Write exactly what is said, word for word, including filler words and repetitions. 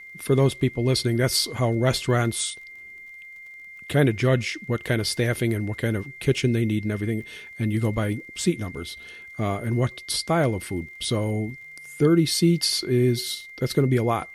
for those people listening, that's how restaurants kind of judge what kind of staffing and what kind of kitchen they need and everything. And you go by seat numbers uh, and what style of food. So thirty seats is, that's going to be a lot.